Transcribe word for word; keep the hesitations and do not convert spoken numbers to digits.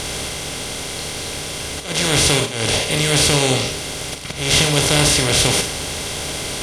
God, you are so good, and you are so patient with us. You are so